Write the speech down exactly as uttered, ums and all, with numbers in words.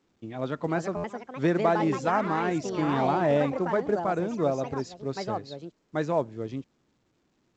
ela já começa ela já começa, já começa a verbalizar, verbalizar mais quem ela é, então vai preparando ela para esse processo. Mas óbvio, a gente... Mas, óbvio, a gente